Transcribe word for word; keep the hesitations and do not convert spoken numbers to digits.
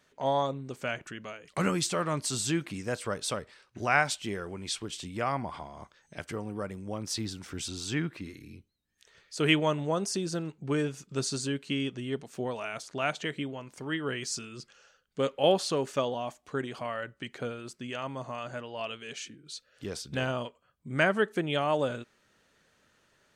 on the factory bike. Oh, no, he started on Suzuki. That's right. Sorry. Last year when he switched to Yamaha, after only riding one season for Suzuki. So he won one season with the Suzuki the year before last. Last year he won three races, but also fell off pretty hard because the Yamaha had a lot of issues. Yes, it did. Now, Maverick Viñales